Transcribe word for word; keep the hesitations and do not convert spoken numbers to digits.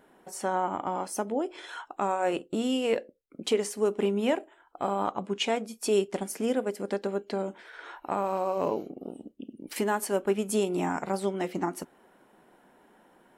собой и через свой пример обучать детей, транслировать вот это вот финансовое поведение, разумное финансовое.